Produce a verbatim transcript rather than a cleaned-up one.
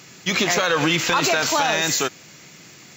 You can try to refinish that close. fence or